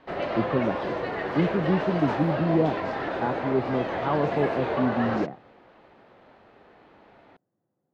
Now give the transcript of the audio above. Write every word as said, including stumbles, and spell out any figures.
Information. Introducing the Z D X, Acura's most powerful S U V yet.